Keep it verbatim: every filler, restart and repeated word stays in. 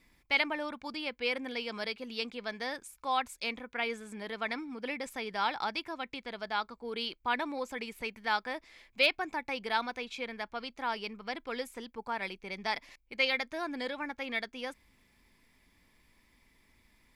பெரம்பலூர் புதிய பேருந்து நிலையம் அருகில் இயங்கி வந்த ஸ்காட்ஸ் என்டர்பிரைசஸ் நிறுவனம் முதலீடு செய்தால் அதிக வட்டி தருவதாக கூறி பண மோசடி செய்ததாக வேப்பந்தட்டை கிராமத்தைச் சேர்ந்த பவித்ரா என்பவர் போலீசில் புகார் அளித்திருந்தார். இதையடுத்து அந்த நிறுவனத்தை நடத்திய